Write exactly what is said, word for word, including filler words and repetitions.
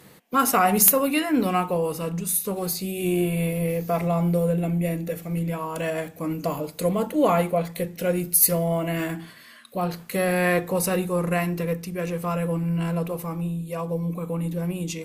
Ma sai, mi stavo chiedendo una cosa, giusto così parlando dell'ambiente familiare e quant'altro, ma tu hai qualche tradizione, qualche cosa ricorrente che ti piace fare con la tua famiglia o comunque con i tuoi amici?